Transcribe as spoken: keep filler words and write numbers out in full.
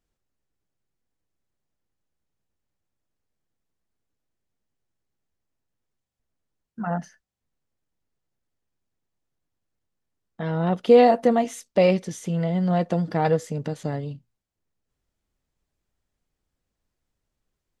Massa. Ah, porque é até mais perto, assim, né? Não é tão caro assim a passagem.